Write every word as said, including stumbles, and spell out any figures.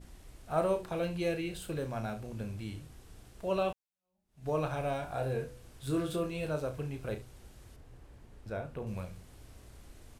आरब फालांगियारि सुलेमाना बुंदों दि पलाफोराव बलहारा आरो जुर्जनि राजाफोरनिफ्राय जा दंमोन।